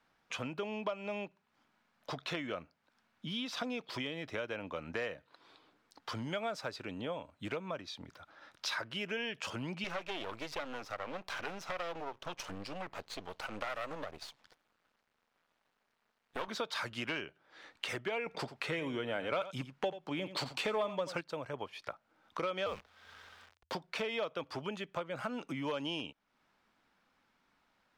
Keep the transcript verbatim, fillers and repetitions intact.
존경받는 국회의원 이 상이 구현이 돼야 되는 건데 분명한 사실은요. 이런 말이 있습니다. 자기를 존귀하게 여기지 않는 사람은 다른 사람으로부터 존중을 받지 못한다라는 말이 있습니다. 여기서 자기를 개별 국회의원이 아니라 입법부인 국회로 한번 설정을 해봅시다. 그러면 국회의 어떤 부분 집합인 한 의원이